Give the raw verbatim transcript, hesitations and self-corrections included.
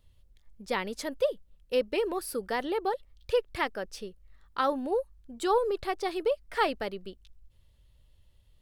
ଜାଣିଛନ୍ତି, ଏବେ ମୋ ସୁଗାର ଲେବଲ୍ ଠିକ୍‌ଠାକ୍ ଅଛି, ଆଉ ମୁଁ ଯୋଉ ମିଠା ଚାହିଁବି ଖାଇପାରିବି ।